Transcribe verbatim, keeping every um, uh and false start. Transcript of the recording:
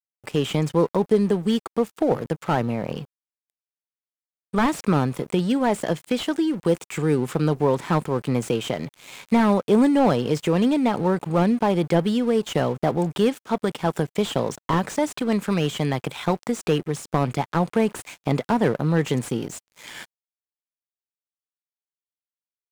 Locations will open the week before the primary. Last month, the U S officially withdrew from the World Health Organization. Now, Illinois is joining a network run by the W H O that will give public health officials access to information that could help the state respond to outbreaks and other emergencies.